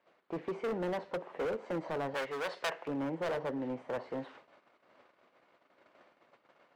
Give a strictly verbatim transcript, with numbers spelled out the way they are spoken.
Difícilment es pot fer sense les ajudes pertinents de les administracions